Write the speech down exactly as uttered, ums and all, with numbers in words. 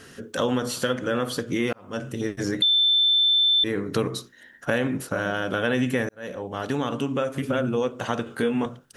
اول ما تشتغل تلاقي نفسك ايه عمال تهز ايه وترقص، فاهم؟ فالاغاني دي كانت رايقه. وبعديهم على طول بقى في بقى اللي هو اتحاد القمه،